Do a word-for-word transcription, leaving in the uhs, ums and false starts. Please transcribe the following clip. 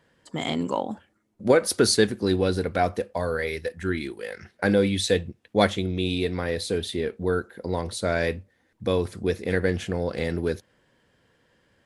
end goal. What specifically was it about the R A that drew you in? I know you said watching me and my associate work alongside both with interventional and with